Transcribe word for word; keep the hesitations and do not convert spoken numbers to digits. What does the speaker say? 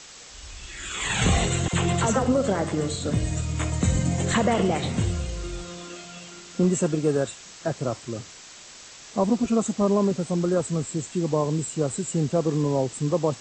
Azadlıq Radiosu. Xəbərlər. İndi isə bir qədər ətraflı. Avropa Şurası Parlament Assambleyasının seçki bağı missiyası sentyabrın on altısında